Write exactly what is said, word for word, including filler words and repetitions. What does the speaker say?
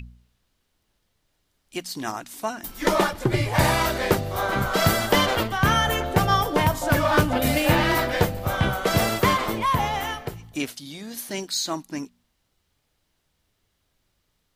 It's not fun. You ought to be having fun. Everybody, come on, have some fun with me. If you think something